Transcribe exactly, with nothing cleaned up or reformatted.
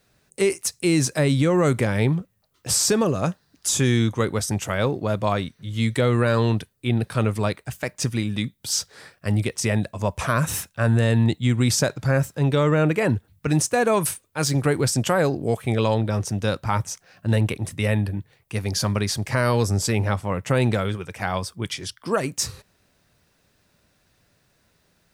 It is a Euro game similar to Great Western Trail, whereby you go around in kind of like effectively loops and you get to the end of a path and then you reset the path and go around again. But instead of, as in Great Western Trail, walking along down some dirt paths and then getting to the end and giving somebody some cows and seeing how far a train goes with the cows, which is great,